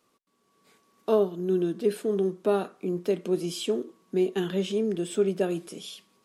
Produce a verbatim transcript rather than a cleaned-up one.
Or nous ne défendons pas une telle position, mais un régime de solidarité.